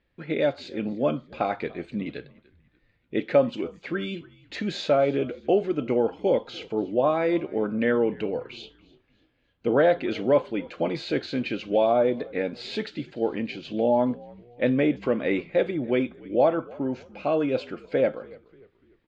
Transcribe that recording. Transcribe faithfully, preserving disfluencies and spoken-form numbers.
hats in one pocket if needed. It comes with three two-sided over-the-door hooks for wide or narrow doors. The rack is roughly twenty-six inches wide and sixty-four inches long and made from a heavyweight waterproof polyester fabric.